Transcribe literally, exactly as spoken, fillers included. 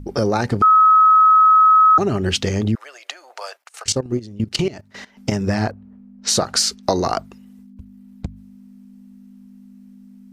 a lack of want to understand. You really do, but for some reason you can't. And that sucks a lot.